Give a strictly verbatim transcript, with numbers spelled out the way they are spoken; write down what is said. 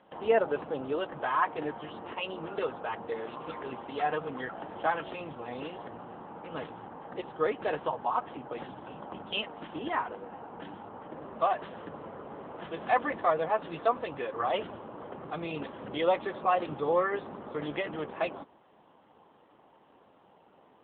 see out of this thing. You look back, and it's just tiny windows back there. You can't really see out of when you're trying to change lanes. I mean, like, it's great that it's all boxy, but you, you can't see out of it. But with every car, there has to be something good, right? I mean, the electric sliding doors, so when you get into a tight